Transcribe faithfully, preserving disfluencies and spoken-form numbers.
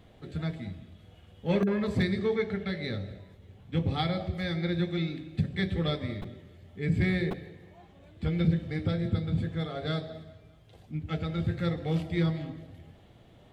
रचना की और उन्होंने सैनिकों को इकट्ठा किया जो भारत में अंग्रेजों के छक्के छोड़ा दिए। ऐसे चंद्रशेखर नेताजी चंद्रशेखर आजाद चंद्रशेखर बोस की हम